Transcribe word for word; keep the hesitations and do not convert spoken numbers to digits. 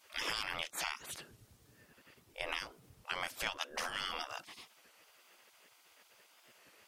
I want it fast. You know, let me feel the drama that